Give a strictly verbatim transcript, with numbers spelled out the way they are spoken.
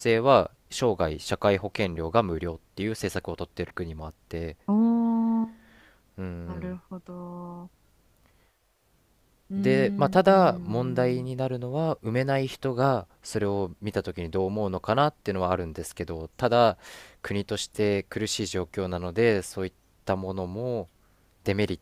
税は生涯社会保険料が無料っていう政策を取ってる国もあって、おー、うん。なるほど。うーで、まあ、ただ問ん。題になるのは埋めない人がそれを見た時にどう思うのかなっていうのはあるんですけど、ただ国として苦しい状況なのでそういったものもデメリッ